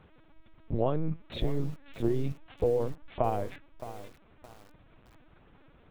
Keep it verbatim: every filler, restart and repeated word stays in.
One, two, three, four, five.